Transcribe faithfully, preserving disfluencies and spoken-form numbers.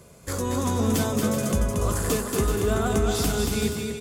خونم آخه تو لب شدی